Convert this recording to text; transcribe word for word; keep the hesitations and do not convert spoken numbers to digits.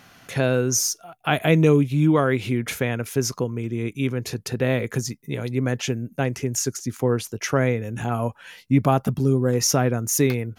because I, I know you are a huge fan of physical media, even to today, because you know you mentioned nineteen sixty-four's The Train and how you bought the Blu-ray sight unseen.